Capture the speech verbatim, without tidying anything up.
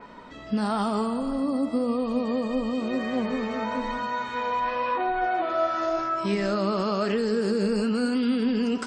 나오고 여름